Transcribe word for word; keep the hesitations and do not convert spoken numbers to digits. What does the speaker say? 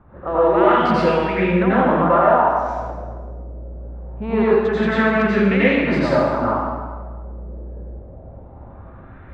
allowed himself to be known by us. He is determined to make himself known.